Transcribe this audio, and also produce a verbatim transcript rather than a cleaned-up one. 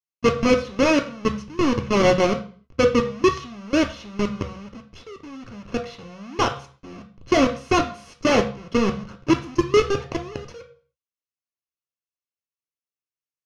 But must learn its need, however, that the misreaction of the appealing complexion must be, take some step again, with deliberate and mental